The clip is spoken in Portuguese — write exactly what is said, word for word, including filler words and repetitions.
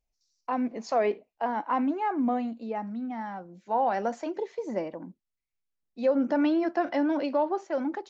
A, sorry, a, a minha mãe e a minha avó, elas sempre fizeram. E eu também, eu, tam- eu não, igual você, eu nunca